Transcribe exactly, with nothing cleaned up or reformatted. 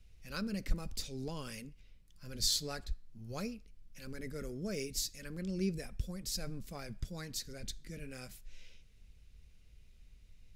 and I'm going to come up to line. I'm going to select white, and I'm going to go to weights, and I'm going to leave that zero point seven five points because that's good enough.